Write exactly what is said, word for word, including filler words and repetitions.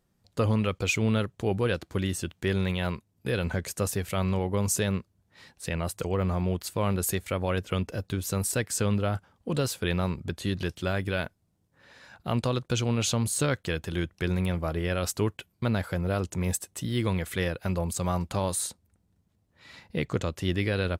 åttahundra personer påbörjat polisutbildningen. Det är den högsta siffran någonsin. Senaste åren har motsvarande siffra varit runt ettusensexhundra och dessförinnan betydligt lägre. Antalet personer som söker till utbildningen varierar stort, men är generellt minst tio gånger fler än de som antas. Ekot har tidigare